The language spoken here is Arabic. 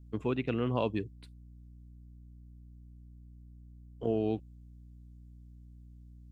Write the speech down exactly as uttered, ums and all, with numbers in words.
من فوق دي كان لونها ابيض. و